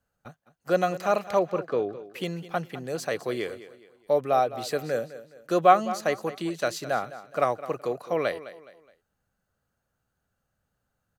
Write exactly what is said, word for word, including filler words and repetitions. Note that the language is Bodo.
गोनांथार थावफोरखौ फिन फानफिननो सायख'यो, अब्ला बिसोरनो गोबां सायख'थि जासिना ग्राहकफोरखौ खावलाय।